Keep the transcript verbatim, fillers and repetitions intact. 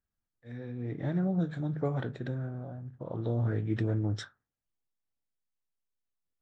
آه، يعني ممكن كمان شهر كده إن شاء الله هيجيلي منه.